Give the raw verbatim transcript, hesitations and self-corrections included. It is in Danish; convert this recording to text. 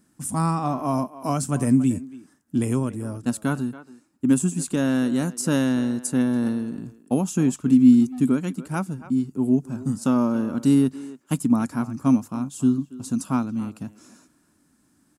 fra, og, og, og også hvordan vi laver det. Lad os gøre det. Jamen, jeg synes, vi skal ja, tage, tage oversøs, fordi vi dykker ikke rigtig kaffe i Europa. Mm. Så, og det er rigtig meget, kaffen kommer fra Syd- og Centralamerika.